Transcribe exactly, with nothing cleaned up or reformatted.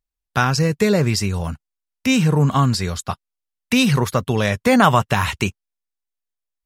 pääsee televisioon. Tihrun ansiosta. Tihrusta tulee Tenava-tähti.